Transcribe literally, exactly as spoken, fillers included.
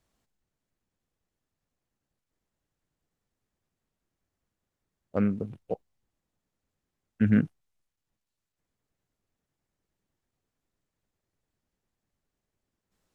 Anladım. O- Hı hı.